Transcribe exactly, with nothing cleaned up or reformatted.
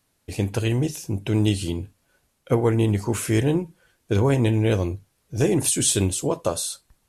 Deg n tɣimit n tunigin, awalen-nnek uffiren d wayen-nniḍen, dayen fessusen s waṭas.